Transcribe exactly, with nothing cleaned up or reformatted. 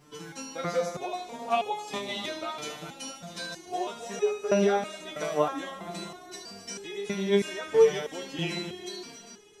Торжество, а вот синие танки. Вот сидят я с Николаем, перед ними светлые пути.